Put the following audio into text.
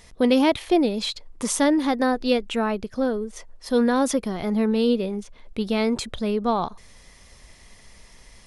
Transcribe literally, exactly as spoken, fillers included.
When they had finished, the sun had not yet dried the clothes, so Nausicaa and her maidens began to play ball.